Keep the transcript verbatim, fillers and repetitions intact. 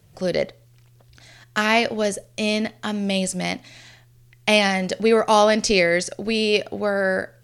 included. I was in amazement, and we were all in tears. We were